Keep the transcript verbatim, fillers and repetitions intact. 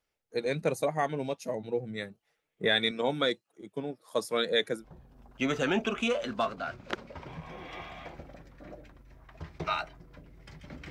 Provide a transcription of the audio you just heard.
الانتر صراحه عملوا ماتش عمرهم يعني يعني ان هم يكونوا خسرانين كسب. جبتها من تركيا لبغداد. هذا